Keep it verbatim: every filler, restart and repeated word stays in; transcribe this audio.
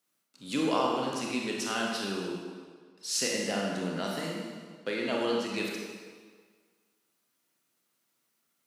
You are willing to give your time to sitting down and doing nothing, but you're not willing to give